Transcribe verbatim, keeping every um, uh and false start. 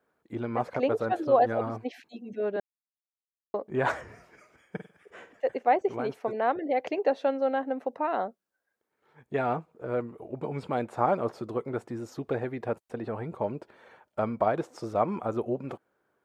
Elon Das Musk hat bei klingt seinen schon so, Firmen als ob es ja nicht fliegen würde. So, ja, ich weiß du ich nicht, meinst vom Namen her klingt das schon so nach einem Fauxpas. Ja, ähm, um um es mal in Zahlen auszudrücken, dass dieses Super Heavy tatsächlich auch hinkommt. Ähm, beides zusammen, also oben